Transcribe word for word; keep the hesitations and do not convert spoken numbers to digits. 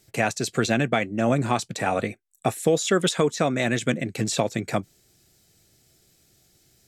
The podcast is presented by Knowing Hospitality, a full-service hotel management and consulting company.